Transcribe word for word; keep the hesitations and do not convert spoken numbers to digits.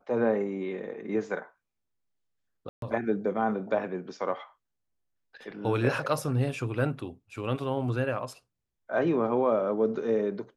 ابتدى يزرع. بهدل بمعنى اتبهدل بصراحة. هو اللي ضحك اصلا ان هي شغلانته شغلانته ان هو مزارع اصلا. ايوه، هو هو دكتور